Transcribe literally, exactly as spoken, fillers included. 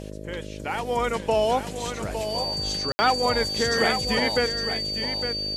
Pitch. That one a ball. That one a ball. That one is carrying deep.